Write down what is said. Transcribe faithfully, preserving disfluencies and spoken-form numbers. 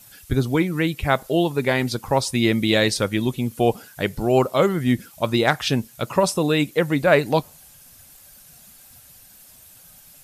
because we recap all of the games across the N B A. So if you're looking for a broad overview of the action across the league every day, Locked